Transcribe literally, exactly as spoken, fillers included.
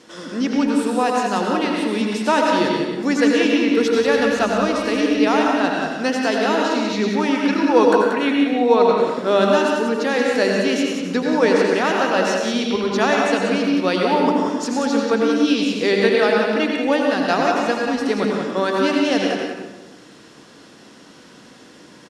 Не буду суваться на улицу, и, кстати, вы заметили то, что рядом со мной стоит реально настоящий живой игрок. Прикол. Нас, получается, здесь двое спряталось, и, получается, мы вдвоем сможем победить. Это реально прикольно. Давайте запустим фейерверк.